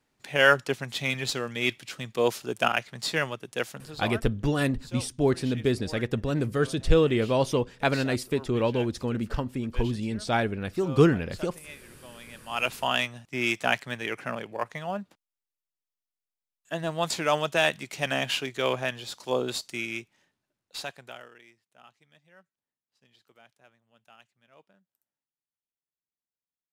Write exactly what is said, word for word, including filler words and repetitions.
compare different changes that were made between both of the documents here and what the differences are. I get to blend so the sports and the business. I get to blend the versatility of also having a nice fit to it, although it's going to be comfy and cozy inside of it, and I feel so good in it. I feel going and modifying the document that you're currently working on. And then once you're done with that, you can actually go ahead and just close the secondary document here. So you just go back to having one document open.